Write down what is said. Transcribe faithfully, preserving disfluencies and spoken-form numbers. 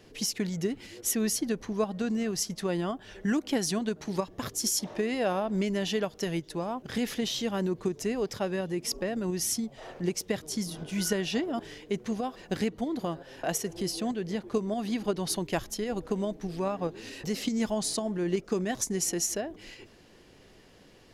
puisque l'idée, c'est aussi de pouvoir donner aux citoyens l'occasion de pouvoir participer à ménager leur territoire, réfléchir à nos côtés au travers d'experts, mais aussi l'expertise d'usagers, hein, et de pouvoir répondre à cette question de dire comment vivre dans son quartier, comment pouvoir définir ensemble les commerces nécessaires.